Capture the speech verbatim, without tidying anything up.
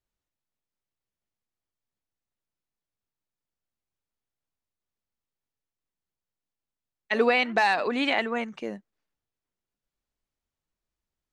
الوان بقى، قولي لي الوان كده.